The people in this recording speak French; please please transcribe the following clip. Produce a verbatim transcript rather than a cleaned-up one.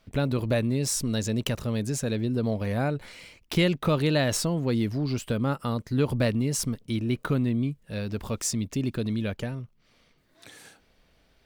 plan d'urbanisme dans les années quatre-vingt-dix à la Ville de Montréal. Quelle corrélation voyez-vous justement entre l'urbanisme et l'économie euh, de proximité, l'économie locale?